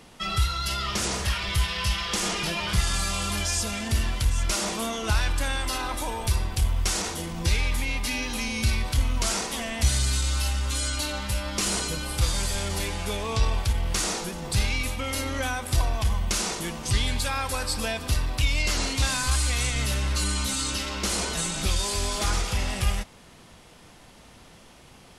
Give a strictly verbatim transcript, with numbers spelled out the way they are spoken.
What's left in my hands, and though I can